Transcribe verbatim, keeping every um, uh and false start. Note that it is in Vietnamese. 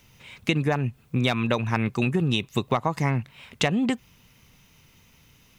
kinh doanh nhằm đồng hành cùng doanh nghiệp vượt qua khó khăn, tránh đứt